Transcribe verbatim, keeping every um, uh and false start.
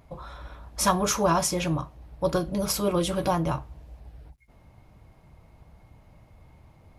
想不出我要写什么，我的那个思维逻辑会断掉。